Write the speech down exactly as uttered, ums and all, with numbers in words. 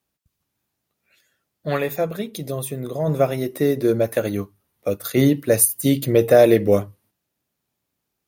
On les fabrique dans une grande variété de matériaux: poterie, plastique, métal et bois.